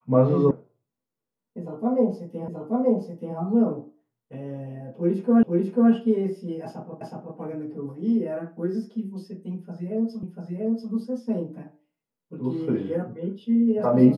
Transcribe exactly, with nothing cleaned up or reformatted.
Mas os... Exatamente, você tem, exatamente, você tem razão. É, por, isso que eu, por isso que eu acho que esse, essa, essa propaganda que eu vi era coisas que você tem que fazer antes, fazer antes dos sessenta. Porque geralmente as pessoas